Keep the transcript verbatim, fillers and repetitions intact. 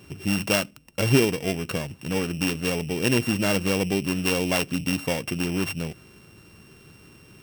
he's got a hill to overcome in order to be available. And if he's not available, then they'll likely default to the original